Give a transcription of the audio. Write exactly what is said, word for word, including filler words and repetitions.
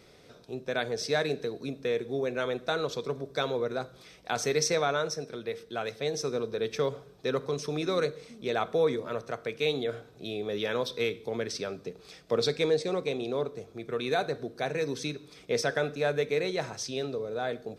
interagencial, inter, intergubernamental, nosotros buscamos, ¿verdad?, hacer ese balance entre el de, la defensa de los derechos de los consumidores y el apoyo a nuestras pequeñas y medianos eh, comerciantes. Por eso es que menciono que mi norte, mi prioridad es buscar reducir esa cantidad de querellas haciendo, ¿verdad?, el cumplimiento